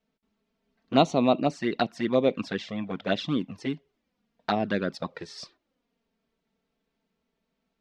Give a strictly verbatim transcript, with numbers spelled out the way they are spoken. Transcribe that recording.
Nasa nasi atsi babek nsoishin bod gashni itinsi ada gats okis.